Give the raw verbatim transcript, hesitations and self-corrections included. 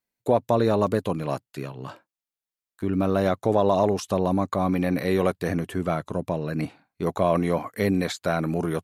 Kua paljalla betonilattialla. Kylmällä ja kovalla alustalla makaaminen ei ole tehnyt hyvää kropalleni, joka on jo ennestään murjottu